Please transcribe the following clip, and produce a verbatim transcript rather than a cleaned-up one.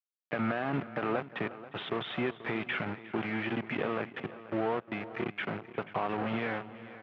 A man elected associate patron will usually be elected worthy patron the following year.